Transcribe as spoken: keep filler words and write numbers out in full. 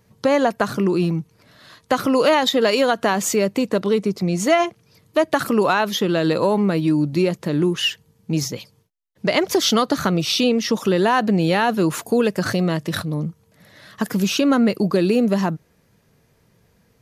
פה לתחלואים. תחלואיה של העיר התעשייתית הבריטית מזה, ותחלואיו של הלאום היהודי התלוש מזה. באמצע שנות החמישים שוכללה הבנייה והופקו לקחים מהתכנון. הכבישים המעוגלים וה...